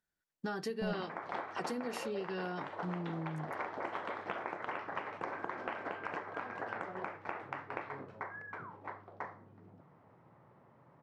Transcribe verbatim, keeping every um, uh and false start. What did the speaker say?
那这个还真的是一个，嗯，